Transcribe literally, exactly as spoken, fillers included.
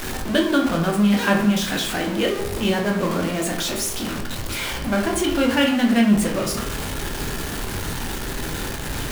Będą ponownie Agnieszka Szwajgiel i Adam Bogoryja-Zakrzewski. W wakacje pojechali na granicę polską.